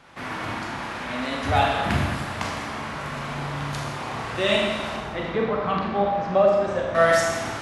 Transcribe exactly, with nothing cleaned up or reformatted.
And then drop it. Then, as you get more comfortable, because most of us at first